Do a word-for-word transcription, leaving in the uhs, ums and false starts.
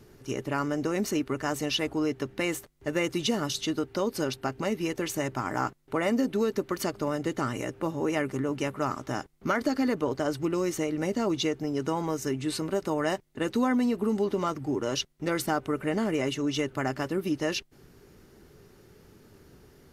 Tjetra mendojmë se i përkasin shekullit të pestë dhe të gjashtë që do të thotë se është pak më e vjetër se e para, por ende duhet të përcaktohen detajet, pohoi arkeologja kroate. Marta Kalebota zbuloi se Elmeta u gjet në një dhomës gjysmërrethore rrethuar me një grumbull të madh gurësh, ndërsa për krenaria që u gjet para katër vitesh